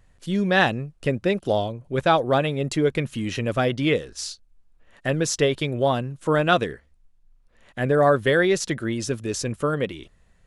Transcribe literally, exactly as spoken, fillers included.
Few men can think long without running into a confusion of ideas and mistaking one for another, and there are various degrees of this infirmity.